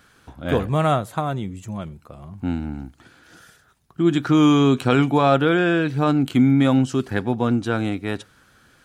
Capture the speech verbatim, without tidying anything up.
그게 네. 얼마나 사안이 위중합니까? 음. 그리고 이제 그 결과를 현 김명수 대법원장에게